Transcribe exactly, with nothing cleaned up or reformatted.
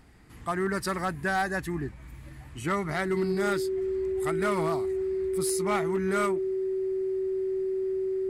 قالوا لا حتى الغدا عاد تولد. جاو بحالهم الناس خلاوها في الصباح ولاو